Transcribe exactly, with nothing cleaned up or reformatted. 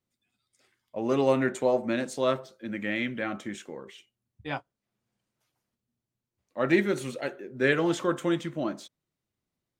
A little under twelve minutes left in the game, down two scores. Yeah. Our defense was – they had only scored twenty-two points.